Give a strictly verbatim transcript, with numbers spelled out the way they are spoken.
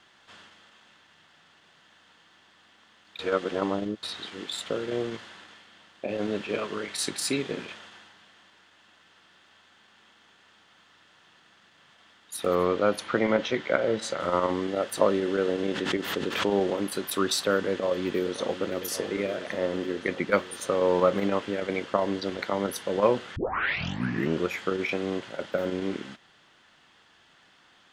Yeah, but now my mouse is restarting, and the jailbreak succeeded. So that's pretty much it, guys. Um, that's all you really need to do for the tool. Once it's restarted, all you do is open up Cydia and you're good to go. So let me know if you have any problems in the comments below. The English version, I've done